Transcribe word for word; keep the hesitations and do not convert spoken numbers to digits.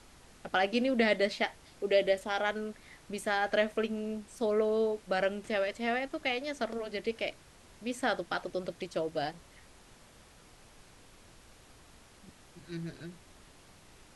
Apalagi ini udah ada sya- udah ada saran bisa traveling solo bareng cewek-cewek tuh kayaknya seru. Jadi kayak bisa tuh patut untuk dicoba. Mhm.